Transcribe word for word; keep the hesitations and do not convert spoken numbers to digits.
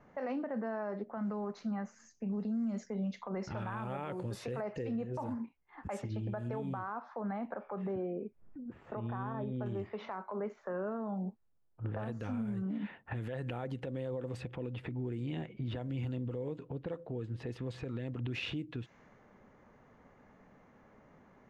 Você lembra da, de quando tinha as figurinhas que a gente colecionava? Ah, com certeza. Ping-pong? Aí Sim. você tinha que bater o bafo, né? Pra poder trocar Sim. e fazer fechar a coleção. Verdade, assim... é verdade. Também agora você falou de figurinha e já me lembrou outra coisa. Não sei se você lembra dos Cheetos.